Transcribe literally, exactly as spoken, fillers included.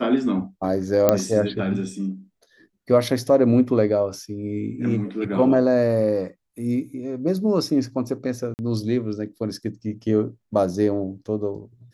detalhes, não. Mas eu assim, Nesses acho detalhes, assim, que eu acho a história muito legal, assim, é e, muito e como legal. ela é. E, e mesmo assim, quando você pensa nos livros, né, que foram escritos que, que baseiam todo.